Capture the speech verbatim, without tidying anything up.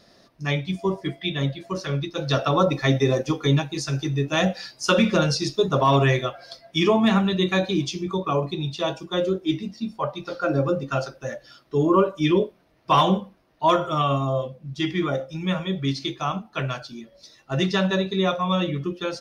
चौरानवे पचास, चौरानवे सत्तर तक जाता हुआ दिखाई दे रहा है, जो कहीं ना कहीं संकेत देता है सभी करेंसीज पे दबाव रहेगा। यूरो में हमने देखा कि इचिबिको क्लाउड के नीचे आ चुका है, जो तिरासी चालीस तक का लेवल दिखा सकता है। तो ओवरऑल यूरो, पाउंड और जेपीवाई इनमें हमें बेच के काम करना चाहिए। अधिक जानकारी के लिए आप हमारा यूट्यूब चैनल